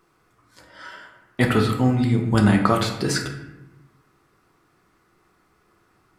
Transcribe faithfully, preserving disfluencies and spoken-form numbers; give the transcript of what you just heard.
It was only when I got this